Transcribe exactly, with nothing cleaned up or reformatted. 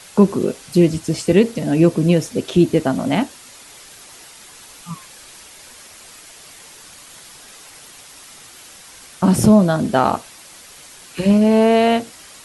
すごく充実してるっていうのをよくニュースで聞いてたのね。あ、そうなんだ。へえ。